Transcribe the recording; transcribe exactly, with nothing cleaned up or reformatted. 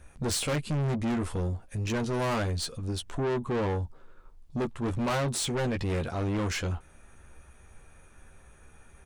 The strikingly beautiful and gentle eyes of this poor girl looked with mild serenity at Alyosha.